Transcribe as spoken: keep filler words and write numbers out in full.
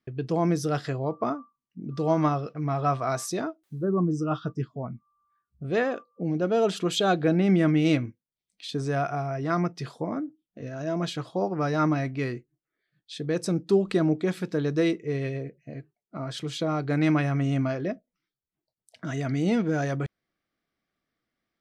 בדרום מזרח אירופה, בדרום מערב אסיה ובמזרח התיכון. והוא מדבר על שלושה אגנים ימיים, שזה הים התיכון, הים השחור והים האגאי, שבעצם טורקיה מוקפת על ידי אה, אה, השלושה אגנים הימיים האלה, הימיים והיבשתיים.